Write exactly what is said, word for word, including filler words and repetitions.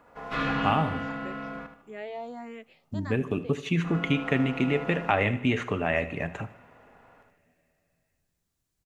हाँ, एग्जैक्टली, या या या या देन बिल्कुल आफ्टर उस चीज को ठीक करने के लिए फिर आई एम पी एस को लाया गया था।